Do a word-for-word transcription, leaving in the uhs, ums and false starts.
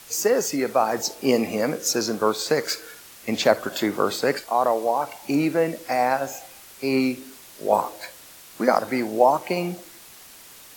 He says he abides in him. It says in verse six, in chapter two, verse six, ought to walk even as he walked. We ought to be walking